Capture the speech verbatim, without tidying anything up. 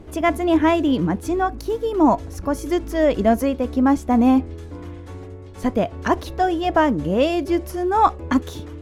いちがつに入り、街の木々も少しずつ色づいてきましたね。さて、秋といえば芸術の秋。